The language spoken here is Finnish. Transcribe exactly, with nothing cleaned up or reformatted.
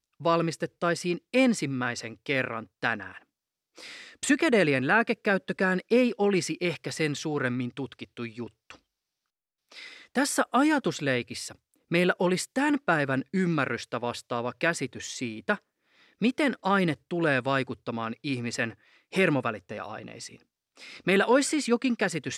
valmistettaisiin ensimmäisen kerran tänään. Psykedeelien lääkekäyttökään ei olisi ehkä sen suuremmin tutkittu juttu. Tässä ajatusleikissä meillä olisi tämän päivän ymmärrystä vastaava käsitys siitä, miten aine tulee vaikuttamaan ihmisen hermovälittäjäaineisiin. Meillä olisi siis jokin käsitys